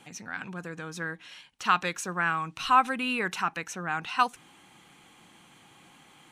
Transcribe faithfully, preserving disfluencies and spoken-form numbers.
around, whether those are topics around poverty or topics around health.